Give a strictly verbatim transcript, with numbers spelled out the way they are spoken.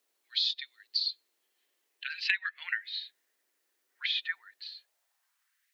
We're stewards. Doesn't say we're owners. We're stewards.